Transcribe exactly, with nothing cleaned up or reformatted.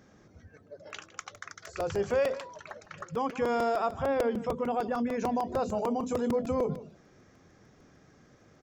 Ça c'est fait. Donc euh, après, une fois qu'on aura bien mis les jambes en place, on remonte sur les motos.